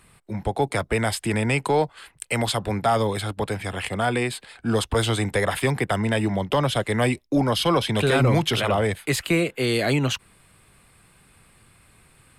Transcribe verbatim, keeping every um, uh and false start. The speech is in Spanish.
un poco que apenas tienen eco. Hemos apuntado esas potencias regionales, los procesos de integración, que también hay un montón, o sea, que no hay uno solo, sino claro, que hay muchos claro. a la vez. Es que eh, hay unos